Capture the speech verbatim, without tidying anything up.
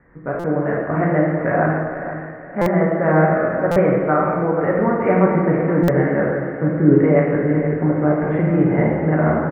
personen och hennes, hennes resa mot, jag tror att jag har inte studien som tur är, för det kommer att vara en tragedi med